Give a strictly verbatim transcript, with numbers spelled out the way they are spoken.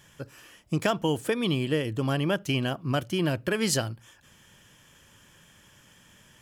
In campo femminile domani mattina Martina Trevisan